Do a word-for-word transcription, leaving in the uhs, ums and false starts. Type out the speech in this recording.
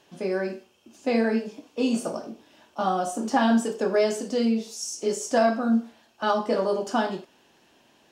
very, very easily. Uh, sometimes if the residue is stubborn, I'll get a little tiny